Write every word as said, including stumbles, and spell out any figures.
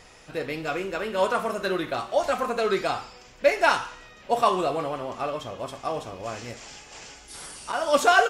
Venga, venga, venga, otra fuerza telúrica. Otra fuerza telúrica. ¡Venga! Hoja aguda, bueno, bueno, algo salgo, algo salgo, vale, bien. ¡Algo salgo!